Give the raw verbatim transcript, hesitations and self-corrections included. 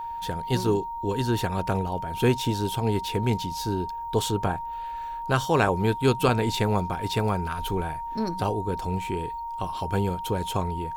想一直、嗯、我一直想要当老板，所以其实创业前面几次都失败。那后来我们又又赚了一千万，把一千万拿出来，嗯，找五个同学、哦、好朋友出来创业。